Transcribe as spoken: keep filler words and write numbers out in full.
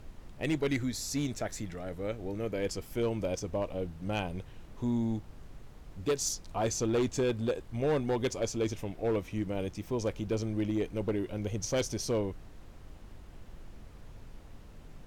Anybody who's seen Taxi Driver will know that it's a film that's about a man who gets isolated, more and more gets isolated from all of humanity, feels like he doesn't really, nobody, and he decides to so